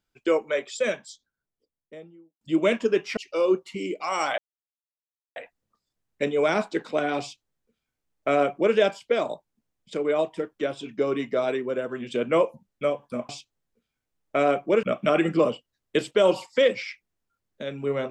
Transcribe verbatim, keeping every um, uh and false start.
don't make sense. And you, you went to the church O T I and you asked the class, uh, what did that spell? So we all took guesses, Goaty, Gotti, whatever. And you said, nope, nope, no. Uh, what is, no, not even close. It spells fish. And we went,